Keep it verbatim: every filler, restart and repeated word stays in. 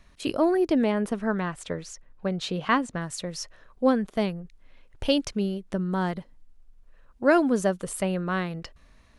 She only demands of her masters, when she has masters, one thing: paint me the mud. Rome was of the same mind.